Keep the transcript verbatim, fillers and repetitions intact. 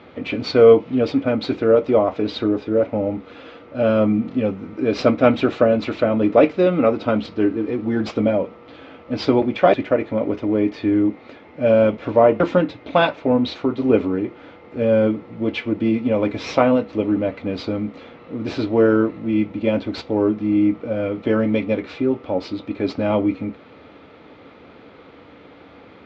And so, you know, sometimes if they're at the office or if they're at home, um, you know, sometimes their friends or family like them, and other times it weirds them out. And so what we try to try to come up with a way to uh, provide different platforms for delivery, uh, which would be, you know, like a silent delivery mechanism. This is where we began to explore the uh, varying magnetic field pulses, because now we can